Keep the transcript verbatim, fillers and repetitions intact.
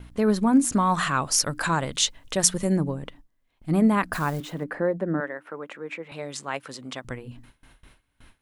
There was one small house or cottage just within the wood, and in that cottage had occurred the murder for which Richard Hare's life was in jeopardy.